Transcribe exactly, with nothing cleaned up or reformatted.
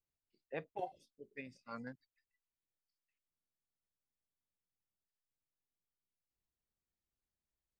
É pouco se for pensar, né?